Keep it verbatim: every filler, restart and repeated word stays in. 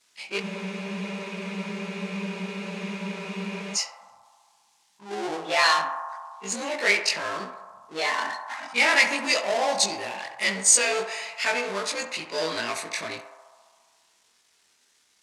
It Ooh, yeah. Isn't that a great term? Yeah. Yeah, and I think we all do that. And so, having worked with people now for twenty